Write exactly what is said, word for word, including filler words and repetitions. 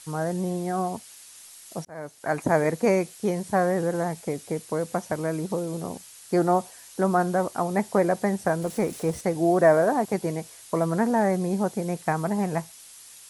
Mamá del niño, o sea, al saber que quién sabe, ¿verdad?, qué qué puede pasarle al hijo de uno, que uno lo manda a una escuela pensando que que es segura, ¿verdad?, que tiene por lo menos la de mi hijo tiene cámaras en las